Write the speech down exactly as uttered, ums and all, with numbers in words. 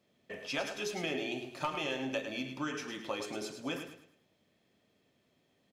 Just as many come in that need bridge replacements with